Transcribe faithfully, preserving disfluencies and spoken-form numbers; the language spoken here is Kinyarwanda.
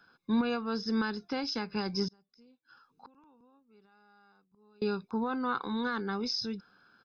Umuyobozi Martin Shyaka yagize ati “Kuri ubu biragoye kubona umwana w'isugi.